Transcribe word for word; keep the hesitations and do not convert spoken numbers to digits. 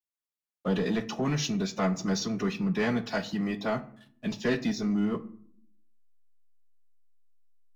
Bei der elektronischen Distanzmessung durch moderne Tachymeter entfällt diese Mühe